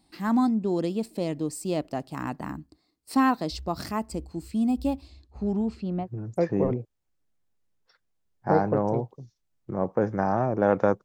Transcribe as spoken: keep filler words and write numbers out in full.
همان دوره فردوسی ابدا کردن. فرقش با خط کوفی اینه که حروفی مثل Ah, no, no, pues nada, la verdad